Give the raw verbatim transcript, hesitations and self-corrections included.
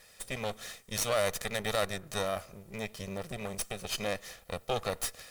izvajati, ker ne bi radi, da nekaj naredimo in spet začne pokati